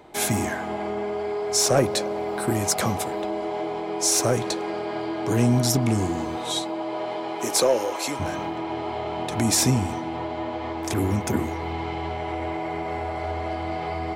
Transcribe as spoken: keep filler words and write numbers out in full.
fear. Sight creates comfort. Sight brings the blues. It's all human to be seen through and through.